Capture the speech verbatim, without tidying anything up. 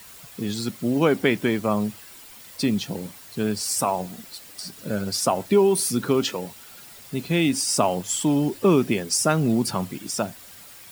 也就是不会被对方进球，就是少呃少丢十颗球，你可以少输 二点三五 场比赛。